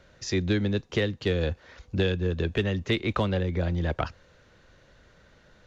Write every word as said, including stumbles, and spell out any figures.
c'est deux minutes quelques de, de, de pénalité et qu'on allait gagner la partie.